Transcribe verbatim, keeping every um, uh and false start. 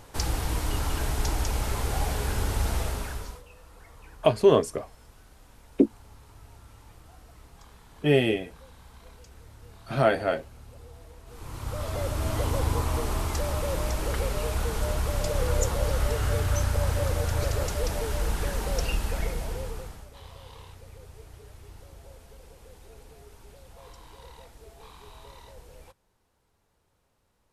あ、そうなんですか。ええ、はいはい。